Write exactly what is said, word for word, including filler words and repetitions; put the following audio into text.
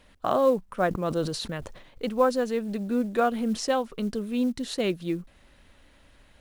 "Oh," cried Mother De Smet, "it was as if the good God himself intervened to save you."